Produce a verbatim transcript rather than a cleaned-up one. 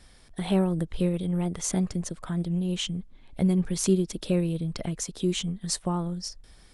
A herald appeared and read the sentence of condemnation, and then proceeded to carry it into execution as follows.